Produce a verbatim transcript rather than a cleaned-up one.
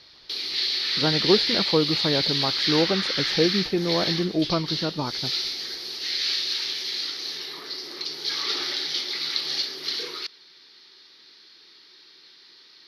Seine größten Erfolge feierte Max Lorenz als Heldentenor in den Opern Richard Wagners.